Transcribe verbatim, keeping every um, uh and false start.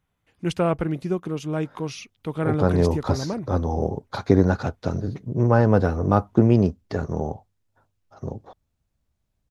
No estaba permitido que los laicos お tocaran la 金を Eucaristía con 貸 la す、mano. あの、かけれなかったんで、前まであの、Mac mini ってあの、あの、